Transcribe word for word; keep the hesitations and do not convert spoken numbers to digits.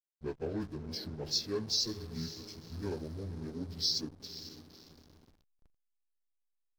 La parole est à Monsieur Martial Saddier pour soutenir l'amendement numéro dix-sept.